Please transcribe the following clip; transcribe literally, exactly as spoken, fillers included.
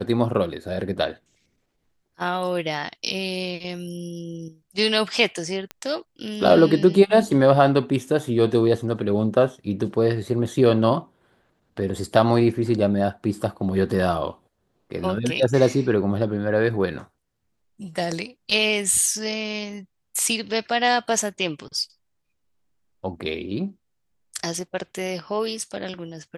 Repetimos roles, a ver qué tal. Ahora, em, de un objeto, ¿cierto? Claro, lo que tú Mm, quieras y me vas dando pistas y yo te voy haciendo preguntas y tú puedes decirme sí o no, pero si está muy difícil ya me das pistas como yo te he dado. Que no ok, debería ser así, pero como es la primera vez, bueno. dale. Es, eh, sirve para pasatiempos. Ok. Hace parte de hobbies para algunas